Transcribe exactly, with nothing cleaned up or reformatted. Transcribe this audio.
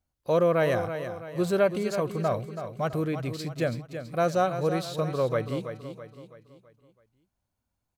अर'राया गुजराती सावथुनाव माधुरी दीक्षितजों राजा हरीश चन्द्र बायदि